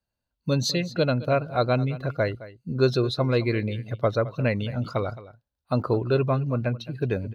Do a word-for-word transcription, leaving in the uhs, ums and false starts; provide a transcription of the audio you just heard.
मोनसे गोनांथार आगाननि थाखाय गोजौ सामलायगिरिनि हेफाजाब होनायनि आंखाला आंखौ लोरबां मोन्दांथि होदों।